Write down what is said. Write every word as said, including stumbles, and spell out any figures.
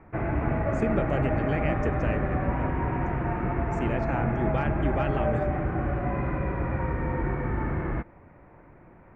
ซึ่งแบบตอนเห็นครั้งแรกแอบเจ็บใจเหมือนกันนะแบบศรีราชาอยู่บ้านอยู่บ้านเราเลย